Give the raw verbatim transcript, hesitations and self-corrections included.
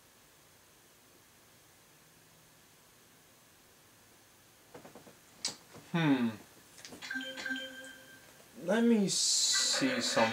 Hmm. Let me see something.